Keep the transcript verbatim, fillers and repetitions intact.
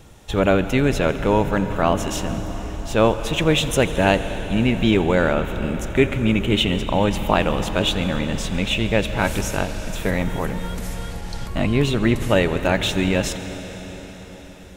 So what I would do is I would go over and paralysis him. So situations like that, you need to be aware of, and good communication is always vital, especially in arenas, so make sure you guys practice that. It's very important. Now here's a replay with actually yes.